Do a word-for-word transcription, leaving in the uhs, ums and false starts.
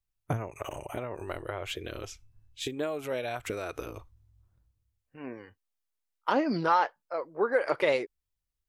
I don't know. I don't remember how she knows. She knows right after that, though. Hmm. I am not... Uh, we're gonna... Okay.